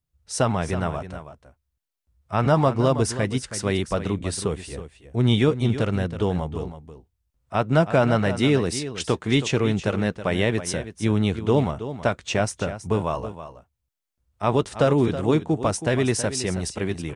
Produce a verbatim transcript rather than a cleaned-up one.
Сама виновата. Она могла бы сходить к своей подруге Софье, у нее интернет дома был. Однако она надеялась, что к вечеру интернет появится, и у них дома так часто бывало. А вот вторую двойку поставили совсем несправедливо.